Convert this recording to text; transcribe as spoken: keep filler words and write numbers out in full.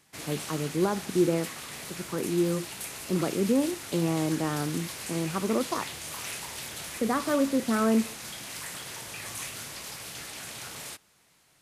because I would love to be there to support you in what you're doing and um, and have a little chat. So that's our weekly challenge.